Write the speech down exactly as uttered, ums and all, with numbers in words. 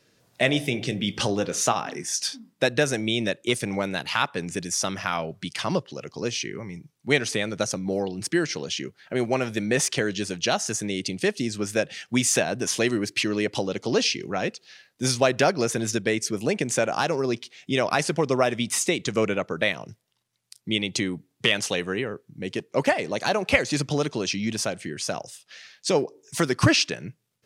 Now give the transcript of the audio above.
anything can be politicized. That doesn't mean that if and when that happens, it has somehow become a political issue. I mean, we understand that that's a moral and spiritual issue. I mean, one of the miscarriages of justice in the eighteen fifties was that we said that slavery was purely a political issue, right? This is why Douglas in his debates with Lincoln said, I don't really, you know, I support the right of each state to vote it up or down, meaning to ban slavery or make it okay. Like, I don't care. It's just a political issue. You decide for yourself. So for the Christian,